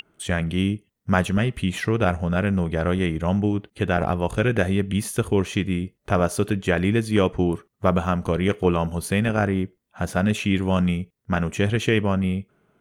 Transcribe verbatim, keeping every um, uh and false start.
جنگی مجمعی پیشرو در هنر نوگرای ایران بود که در اواخر دهه بیست خورشیدی توسط جلیل ضیاپور و به همکاری غلام حسین غریب، حسن شیروانی، منوچهر شیبانی